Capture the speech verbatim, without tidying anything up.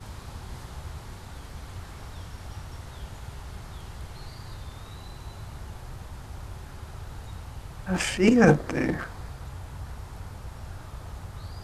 Fíjate.